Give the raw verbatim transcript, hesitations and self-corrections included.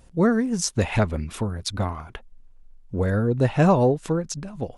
Where is the heaven for its God? Where the hell for its devil?